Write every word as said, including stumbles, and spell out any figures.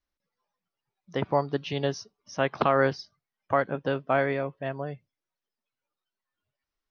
They form the genus "Cyclarus", part of the vireo family.